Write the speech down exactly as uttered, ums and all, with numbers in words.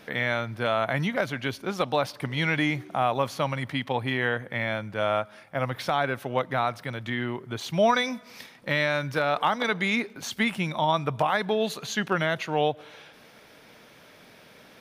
And uh, and you guys are just, this is a blessed community. I uh, love so many people here, and uh, and I'm excited for what God's going to do this morning. And uh, I'm going to be speaking on the Bible's supernatural